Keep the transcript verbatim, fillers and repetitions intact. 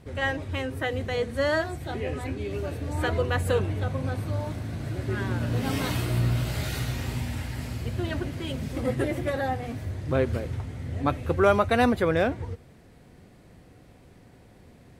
Kan hand sanitizer, sabun mandi, sabun basuh, sabun basuh, nah, dengan mask. Itu yang penting. Penting sekarang ni. Baik baik. Mak keperluan makanan macam mana?